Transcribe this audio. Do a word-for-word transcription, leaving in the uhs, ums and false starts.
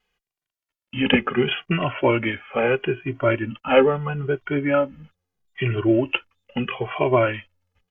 Ihre größten Erfolge feierte sie bei den Ironman-Wettbewerben in Roth und auf Hawaii.